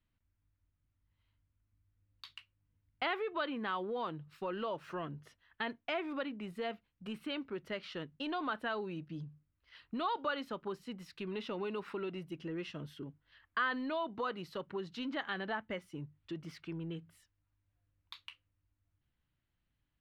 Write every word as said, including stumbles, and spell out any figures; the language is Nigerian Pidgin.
Everybody na one for law front, and everybody deserve the same protection, e no matter who e be. Nobody suppose see discrimination wey no follow this declaration so, and nobody suppose ginger another person to discriminate.